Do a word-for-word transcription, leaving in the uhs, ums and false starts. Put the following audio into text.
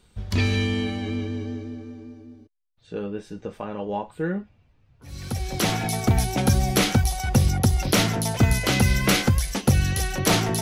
So this is the final walkthrough.